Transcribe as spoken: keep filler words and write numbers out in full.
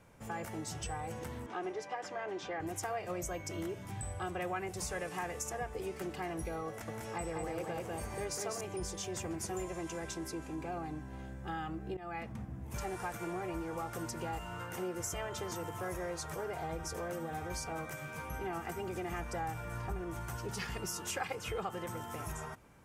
Five things to try, um, and just pass them around and share them. That's how I always like to eat, um, but I wanted to sort of have it set up that you can kind of go either, either way, way, but, but there's so many things to choose from and so many different directions you can go, and um, you know, at ten o'clock in the morning, you're welcome to get any of the sandwiches or the burgers or the eggs or whatever, so, you know, I think you're going to have to come in a few times to try through all the different things.